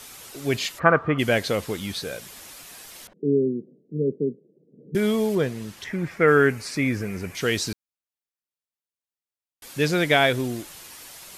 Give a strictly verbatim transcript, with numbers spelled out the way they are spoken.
which kind of piggybacks off what you said. Is, you know, for two and two-thirds seasons of Trace's, this is a guy who